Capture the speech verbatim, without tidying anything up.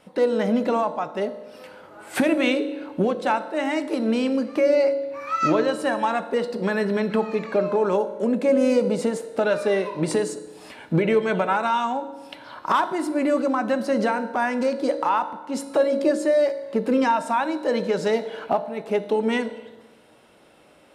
तेल नहीं निकलवा पाते, फिर भी वो चाहते हैं कि नीम के वजह से हमारा पेस्ट मैनेजमेंट हो, कीट कंट्रोल हो, उनके लिए विशेष तरह से विशेष वीडियो में बना रहा हूं। आप इस वीडियो के माध्यम से जान पाएंगे कि आप किस तरीके से, कितनी आसानी तरीके से अपने खेतों में